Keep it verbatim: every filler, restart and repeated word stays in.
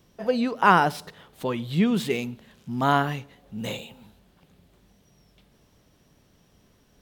whatever you ask for using my name.